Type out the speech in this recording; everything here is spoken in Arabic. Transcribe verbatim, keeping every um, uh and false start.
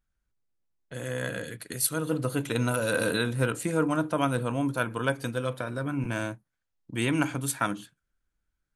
آه، سؤال غير دقيق، لان آه، الهر... في هرمونات طبعا، الهرمون بتاع البرولاكتين ده اللي هو بتاع اللبن، آه، بيمنع حدوث حمل.